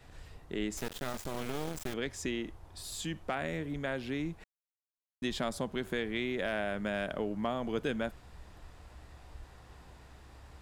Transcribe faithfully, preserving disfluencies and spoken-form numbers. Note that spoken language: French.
Et cette chanson-là, c'est vrai que c'est super imagé. Des chansons préférées à ma, aux membres de ma